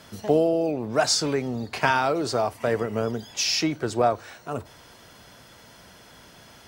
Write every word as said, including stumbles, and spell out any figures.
Ball, wrestling, cows, our favourite moment, sheep as well, and of